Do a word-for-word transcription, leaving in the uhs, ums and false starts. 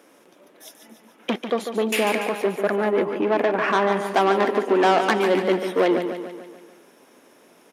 Estos veinte arcos en forma de ojiva rebajada estaban articulados a nivel del suelo.